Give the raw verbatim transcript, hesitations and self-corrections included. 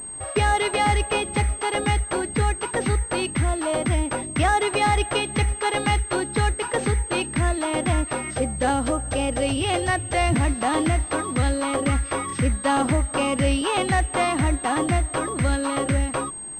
प्यार प्यार के चक्कर में तू चोट कसुती खा ले रे, प्यार प्यार के चक्कर में तू चोट कसुती खा ले रे। सीधा होके रहिए न ते हड्डा न टूट वाले रे, सीधा होके रहिए न ते हड्डा न टूट वाले रे।